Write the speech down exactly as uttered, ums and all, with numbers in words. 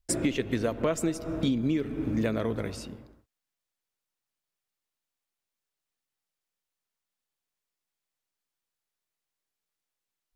обеспечат безопасность и мир для народа России.